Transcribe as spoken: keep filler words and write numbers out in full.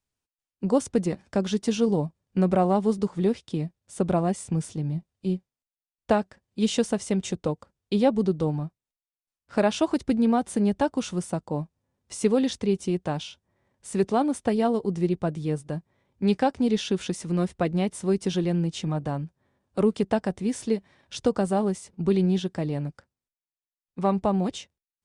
Господи, как же тяжело, набрала воздух в легкие, собралась с мыслями и... Так, еще совсем чуток, и я буду дома. Хорошо хоть подниматься не так уж высоко, всего лишь третий этаж. Светлана стояла у двери подъезда, никак не решившись вновь поднять свой тяжеленный чемодан. Руки так отвисли, что, казалось, были ниже коленок. «Вам помочь?»